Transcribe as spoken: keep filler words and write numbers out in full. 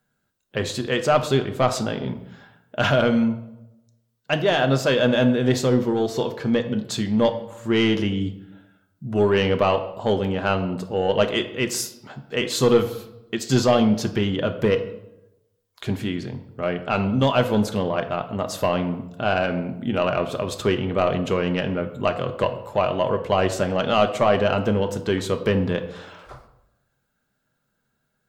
It's just, it's absolutely fascinating. Um, and yeah, and I say, and, and this overall sort of commitment to not really worrying about holding your hand, or like it, it's it's sort of it's designed to be a bit confusing, right? And not everyone's going to like that, and that's fine. Um, you know, like I was I was tweeting about enjoying it, and like I got quite a lot of replies saying like, "No, I tried it, I didn't know what to do, so I binned it."